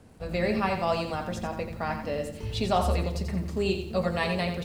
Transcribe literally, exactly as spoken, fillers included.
A very high volume laparoscopic practice. She's also able to complete over ninety-nine percent